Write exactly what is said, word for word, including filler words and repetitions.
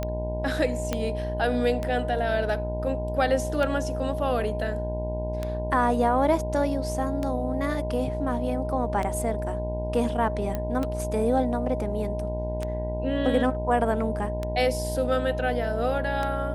Ay, sí, a mí me encanta, la verdad. ¿Con cuál es tu arma así como favorita? Ah, y ahora estoy usando una que es más bien como para cerca, que es rápida. No, si te digo el nombre te miento, porque no Mm, me acuerdo nunca. es suma ametralladora.